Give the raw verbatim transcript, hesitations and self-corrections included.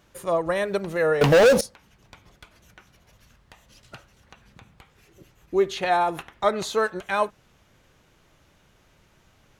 uh, random variables which have uncertain outcomes